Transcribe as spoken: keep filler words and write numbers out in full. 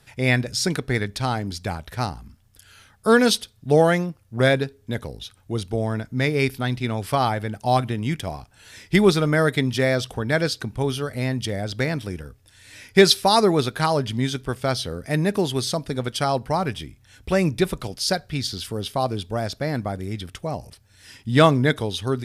and syncopated times dot com. Ernest Loring Red Nichols was born May eighth, nineteen oh five in Ogden, Utah. He was an American jazz cornetist, composer, and jazz band leader. His father was a college music professor, and Nichols was something of a child prodigy, playing difficult set pieces for his father's brass band by the age of twelve. Young Nichols heard